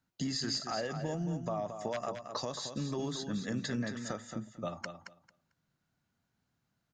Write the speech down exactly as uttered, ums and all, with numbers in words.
Dieses Album war vorab kostenlos im Internet verfügbar.